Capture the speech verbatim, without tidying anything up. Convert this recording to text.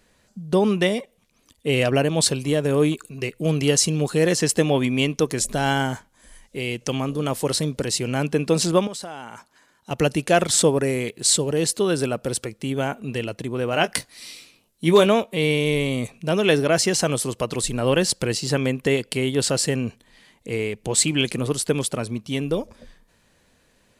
donde eh, hablaremos el día de hoy de Un Día Sin Mujeres, este movimiento que está eh, tomando una fuerza impresionante. Entonces vamos a, a platicar sobre, sobre esto desde la perspectiva de la tribu de Barak. Y bueno, eh, dándoles gracias a nuestros patrocinadores, precisamente que ellos hacen eh, posible que nosotros estemos transmitiendo.